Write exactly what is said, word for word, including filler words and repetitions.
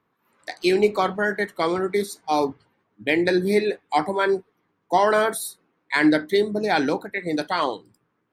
The unincorporated communities of Bendelville, Ottoman Corners, and Trim Valley are located in the town.